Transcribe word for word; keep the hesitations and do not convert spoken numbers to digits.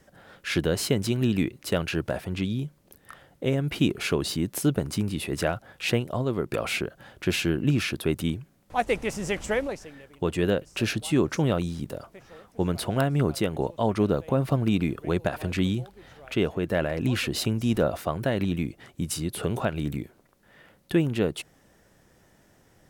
使得现金利率降至百分之一。A M P 首席资本经济学家 Shane Oliver 表示，这是历史最低。我觉得这是具有重要意义的。我们从来没有见过澳洲的官方利率为百分之一，这也会带来历史新低的房贷利率以及存款利率。对应着